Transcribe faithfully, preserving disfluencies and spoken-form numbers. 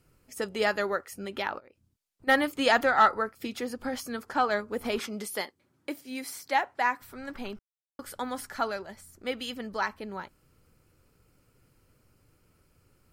of the other works in the gallery. None of the other artwork features a person of color with Haitian descent. If you step back from the painting, it looks almost colorless, maybe even black and white.